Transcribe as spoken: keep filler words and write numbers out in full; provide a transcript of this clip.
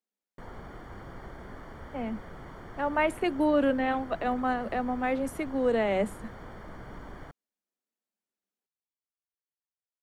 É. É o mais seguro, né, um é uma é uma margem segura essa.